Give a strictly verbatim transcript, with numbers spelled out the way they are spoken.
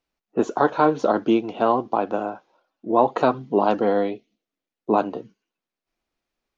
His archives are being held by the Wellcome Library, London.